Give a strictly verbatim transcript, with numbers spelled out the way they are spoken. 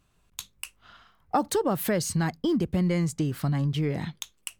October first na Independence Day for Nigeria.